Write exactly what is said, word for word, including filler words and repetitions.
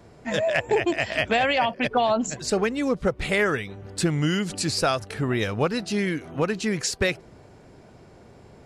Very Afrikaans. So when you were preparing to move to South Korea, what did you what did you expect